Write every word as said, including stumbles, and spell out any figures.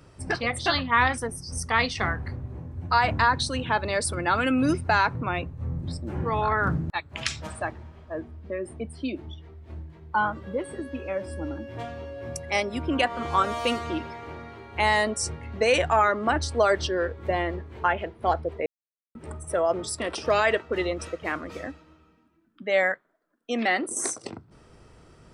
She actually has a sky shark. I actually have an air swimmer. Now I'm gonna move back my I'm just gonna roar back a second because there's it's huge. Um, this is the air swimmer, and you can get them on ThinkGeek, and they are much larger than I had thought that they were. So I'm just gonna try to put it into the camera here. They're immense.